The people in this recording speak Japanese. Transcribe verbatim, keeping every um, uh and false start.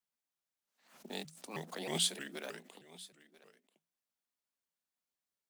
えっと、なんかよん種類ぐらい。